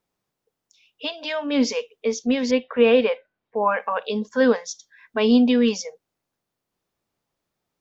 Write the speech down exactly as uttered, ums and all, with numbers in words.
Hindu music is music created for or influenced by Hinduism.